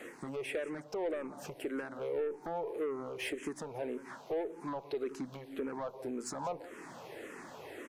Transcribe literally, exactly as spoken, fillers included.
yeşermekte olan fikirler ve o, o e, şirketin hani o noktadaki büyüklüğüne baktığımız zaman